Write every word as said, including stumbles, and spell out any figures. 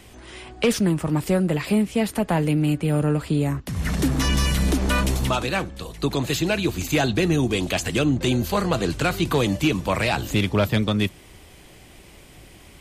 Es una información de la Agencia Estatal de Meteorología. Maberauto, tu concesionario oficial B M W en Castellón, te informa del tráfico en tiempo real. Circulación con